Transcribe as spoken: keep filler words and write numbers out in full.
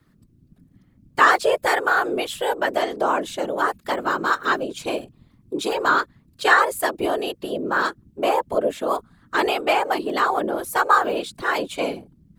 તાજેતરમાં મિશ્ર બદલ દોડ શરૂઆત કરવામાં આવી છે, જેમાં ચાર સભ્યોની ટીમમાં બે પુરુષો અને બે મહિલાઓનો સમાવેશ થાય છે.